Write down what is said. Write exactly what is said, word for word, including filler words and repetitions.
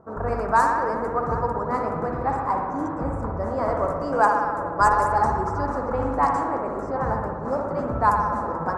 relevante del deporte comunal encuentras aquí en Sintonía Deportiva, los martes a las dieciocho treinta y repetición a las veintidós treinta.